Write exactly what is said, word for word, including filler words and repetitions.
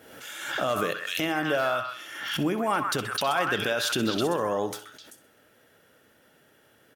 of it. And uh, we want to buy the best in the world.